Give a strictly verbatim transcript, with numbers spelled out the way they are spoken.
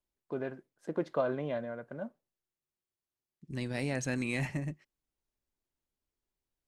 उधर से कुछ कॉल नहीं आने वाला था ना? नहीं भाई, ऐसा नहीं है।